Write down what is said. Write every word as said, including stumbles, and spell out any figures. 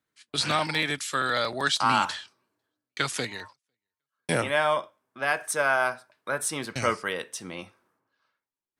Was nominated for uh, worst ah. meat. Go figure. Yeah. You know that uh, that seems appropriate yeah. to me.